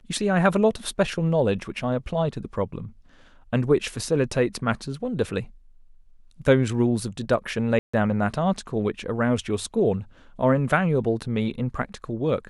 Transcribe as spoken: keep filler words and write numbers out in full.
You see, I have a lot of special knowledge which I apply to the problem, and which facilitates matters wonderfully. Those rules of deduction laid down in that article which aroused your scorn are invaluable to me in practical work.